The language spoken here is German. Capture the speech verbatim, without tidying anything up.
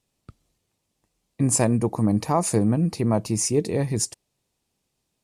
In seinen Dokumentarfilmen thematisiert er Historisches.